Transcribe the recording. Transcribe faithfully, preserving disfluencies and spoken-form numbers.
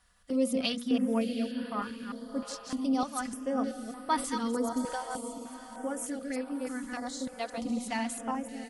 There was an aching void in your heart, which nothing else could fill. Must it always be thus? Was your craving for affection never to be satisfied?